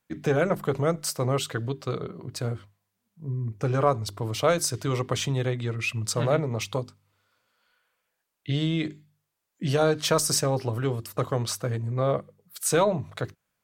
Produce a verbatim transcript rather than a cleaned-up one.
И ты реально в какой-то момент становишься, как будто у тебя толерантность повышается, и ты уже почти не реагируешь эмоционально mm-hmm. на что-то. И я часто себя вот ловлю вот в таком состоянии. Но в целом, как